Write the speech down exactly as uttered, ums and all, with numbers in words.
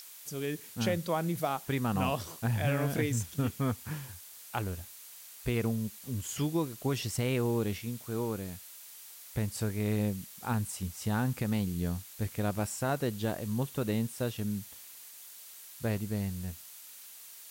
che cento ah, anni fa prima no, no erano freschi. Allora, per un, un sugo che cuoce sei ore, cinque ore, penso che anzi sia anche meglio, perché la passata è già è molto densa, c'è... beh dipende,